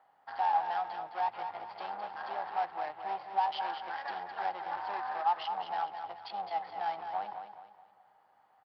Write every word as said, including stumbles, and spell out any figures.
Style mounting bracket and stainless steel hardware three slash H sixteen threaded inserts for optional mounts fifteen by nine point